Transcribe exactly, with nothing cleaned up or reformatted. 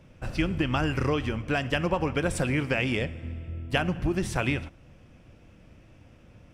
de mal rollo, en plan, ya no va a volver a salir de ahí, ¿eh? Ya no puede salir.